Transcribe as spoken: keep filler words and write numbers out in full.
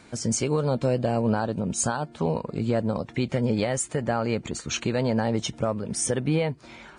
Sasvim sigurno to je da u narednom satu jedno od pitanja jeste da li je prisluškivanje najveći problem Srbije,